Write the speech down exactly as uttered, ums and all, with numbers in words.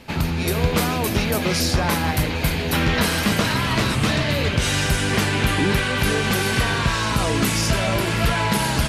You're on the other side. Baby, live with me now, it's so fast.